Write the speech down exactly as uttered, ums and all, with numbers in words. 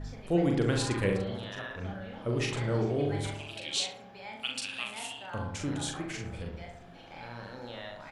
Before we domesticate Chaplin, I wish to know all his qualities and to have a true description of him.